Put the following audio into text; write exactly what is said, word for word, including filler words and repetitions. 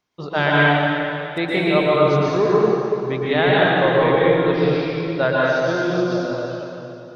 And taking up this route began a waiting list that still stands.